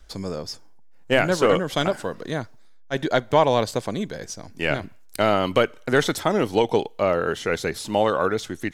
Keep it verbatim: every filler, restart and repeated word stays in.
some of those. Yeah, I never, so, I never signed up for it, but yeah, I do. I bought a lot of stuff on eBay, so yeah. yeah. Um, but there's a ton of local, uh, or should I say, smaller artists we feature